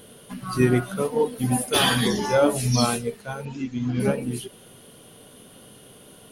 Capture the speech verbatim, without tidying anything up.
gerekaho ibitambo byahumanye kandi binyuranyije